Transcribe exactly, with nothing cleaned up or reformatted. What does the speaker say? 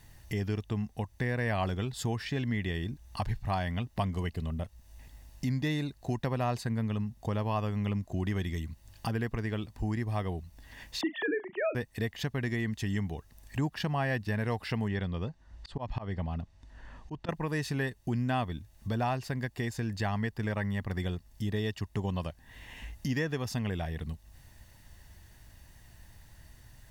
എതിർത്തും ഒട്ടേറെ ആളുകൾ സോഷ്യൽ മീഡിയയിൽ അഭിപ്രായങ്ങൾ പങ്കുവയ്ക്കുന്നുണ്ട്. ഇന്ത്യയിൽ കൂട്ടബലാത്സംഗങ്ങളും കൊലപാതകങ്ങളും കൂടി വരികയും അതിലെ പ്രതികൾ ഭൂരിഭാഗവും ശിക്ഷ ലഭിക്കാതെ രക്ഷപ്പെടുകയും ചെയ്യുമ്പോൾ രൂക്ഷമായ ജനരോക്ഷമുയരുന്നത് സ്വാഭാവികമാണ്. ഉത്തർപ്രദേശിലെ ഉന്നാവിൽ ബലാത്സംഗ കേസിൽ ജാമ്യത്തിലിറങ്ങിയ പ്രതികൾ ഇരയെ ചുട്ടുകൊന്നത് ഇതേ ദിവസങ്ങളിലായിരുന്നു.